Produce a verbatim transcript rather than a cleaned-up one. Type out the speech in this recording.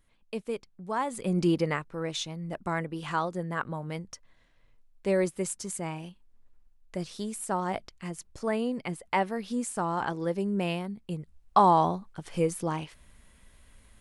If it was indeed an apparition that Barnaby held in that moment, there is this to say, that he saw it as plain as ever he saw a living man in all of his life.